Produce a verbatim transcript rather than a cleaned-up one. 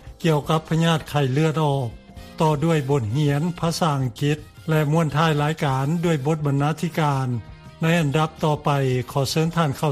เกี่ยวกับพยาธิไข้เลือดออกต่อด้วยบทเรียนภาษาอังกฤษและม้วนท้ายรายการด้วยบทบรรณาธิการในอันดับต่อไปขอเชิญท่านเข้า